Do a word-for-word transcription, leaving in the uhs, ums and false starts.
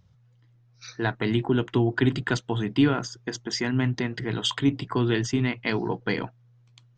La película obtuvo críticas positivas, especialmente entre los críticos del cine europeo.